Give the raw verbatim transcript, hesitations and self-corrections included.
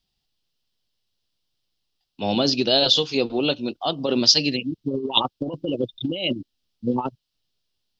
ما هو مسجد ايا صوفيا بقول لك من اكبر المساجد هناك، هو على الطريق العثماني. هو على